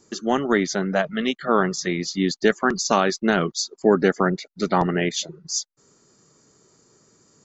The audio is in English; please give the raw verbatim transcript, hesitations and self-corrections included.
is one reason that many currencies use different sized notes for different denominations.